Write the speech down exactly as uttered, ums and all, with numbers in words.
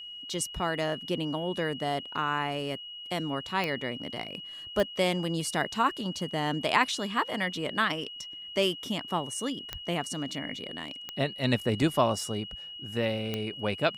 just part of getting older that I am more tired during the day. But then when you start talking to them, they actually have energy at night. They can't fall asleep. They have so much energy at night. And and if they do fall asleep, they wake up